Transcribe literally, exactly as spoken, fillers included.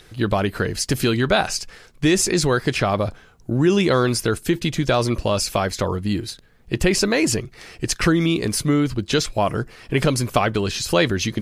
your body craves to feel your best. This is where Ka'Chaba really earns their fifty-two thousand plus five-star reviews. It tastes amazing. It's creamy and smooth with just water, and it comes in five delicious flavors. You can